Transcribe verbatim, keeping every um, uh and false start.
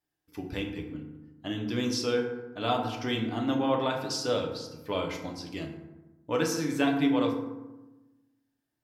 for paint pigment, and in doing so, allow the stream and the wildlife it serves to flourish once again. Well, this is exactly what I've